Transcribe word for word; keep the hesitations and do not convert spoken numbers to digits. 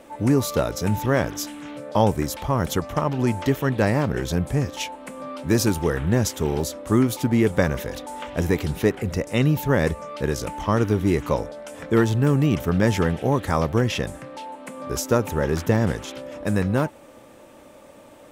wheel studs and threads. All these parts are probably different diameters and pitch. This is where Nest Tools proves to be a benefit, as they can fit into any thread that is a part of the vehicle. There is no need for measuring or calibration. The stud thread is damaged, and the nut